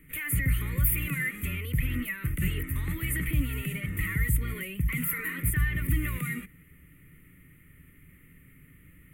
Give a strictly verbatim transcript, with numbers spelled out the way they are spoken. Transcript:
Caster Hall of Famer Danny Pena, the always opinionated Paris Lily, and from outside of the norm,